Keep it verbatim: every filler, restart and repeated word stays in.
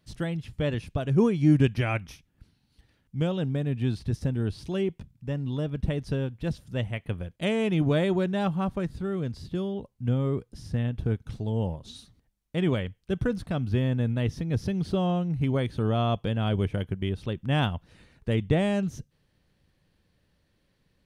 strange fetish, but who are you to judge? Merlin manages to send her asleep, then levitates her just for the heck of it. Anyway, we're now halfway through and still no Santa Claus. Anyway, the prince comes in and they sing a sing-song. He wakes her up and I wish I could be asleep now. They dance.